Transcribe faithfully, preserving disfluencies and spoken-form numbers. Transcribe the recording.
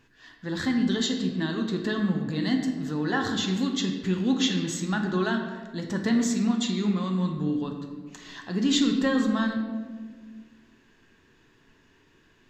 ולכן נדרשת התנהלות יותר מאורגנת, ועולה החשיבות של פירוק של משימה גדולה לתתי משימות שיהיו מאוד מאוד ברורות. הקדישו יותר זמן